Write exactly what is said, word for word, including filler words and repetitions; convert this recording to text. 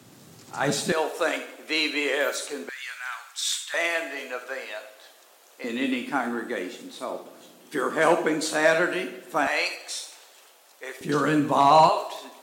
I still think V B S can be an outstanding event in any congregation. So if you're helping Saturday, thanks. If you're involved,